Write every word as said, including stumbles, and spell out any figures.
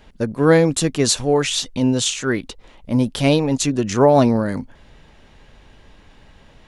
The groom took his horse in the street, and he came into the drawing-room.